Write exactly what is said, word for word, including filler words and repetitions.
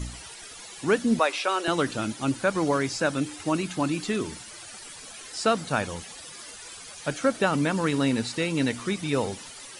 Written by Sean Ellerton on February seventh, twenty twenty-two. Subtitled: A trip down memory lane of staying in a creepy old